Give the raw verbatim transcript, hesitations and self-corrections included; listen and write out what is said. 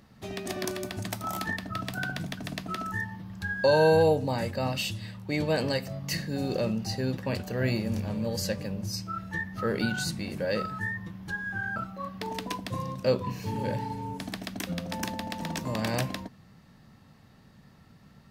Oh my gosh, we went like two um two point three milliseconds for each speed, right? Oh, okay. Oh yeah.